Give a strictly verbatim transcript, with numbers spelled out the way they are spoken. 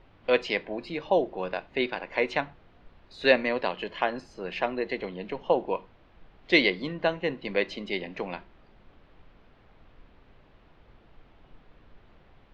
而且不计后果的非法的开枪，虽然没有导致他人死伤的这种严重后果，这也应当认定为情节严重了。